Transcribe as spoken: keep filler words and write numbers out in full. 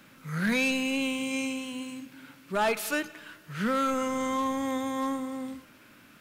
Green, right foot, room.